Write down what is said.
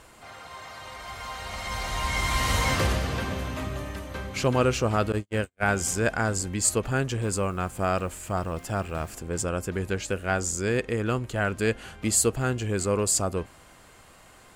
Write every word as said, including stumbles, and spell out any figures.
شمار شهدای غزه از بیست و پنج هزار نفر فراتر رفت. وزارت بهداشت غزه اعلام کرده بیست و پنج هزار و صد